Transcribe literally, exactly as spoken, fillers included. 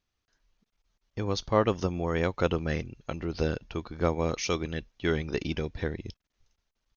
It was part of the Morioka domain under the Tokugawa shogunate during the Edo period.